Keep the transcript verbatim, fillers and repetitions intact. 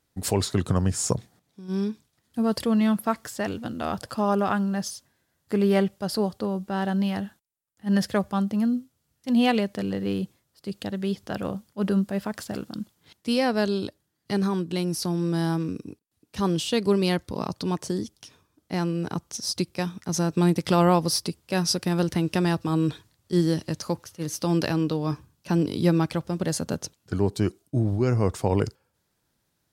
folk skulle kunna missa. Mm. Och vad tror ni om Faxälven då? Att Karl och Agnes skulle hjälpas åt att bära ner hennes kropp antingen sin helhet eller i styckade bitar och, och dumpa i Faxälven. Det är väl en handling som eh, kanske går mer på automatik än att stycka. Alltså att man inte klarar av att stycka, så kan jag väl tänka mig att man i ett chocktillstånd ändå kan gömma kroppen på det sättet. Det låter ju oerhört farligt.